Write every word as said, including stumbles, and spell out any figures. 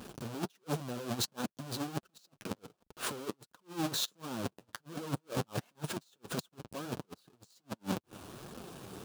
The nature of metal was not easily perceptible, for it was clearly slag and covered over about half its surface with barnacles and seaweed.